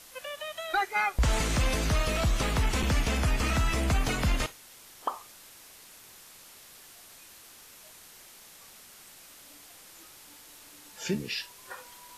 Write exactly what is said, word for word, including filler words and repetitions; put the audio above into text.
Back up! Finish.